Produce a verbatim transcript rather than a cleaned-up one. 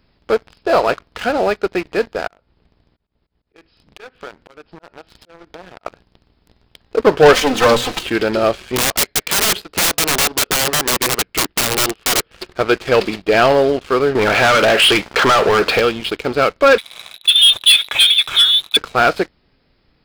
But still, I kind of like that they did that. It's different, but it's not necessarily bad. The proportions are also cute enough. You know, I, I kind of wish the tail had been a little bit longer, maybe have it droop down a little further, have the tail be down a little further, you know, have it actually come out where a tail usually comes out, but the classic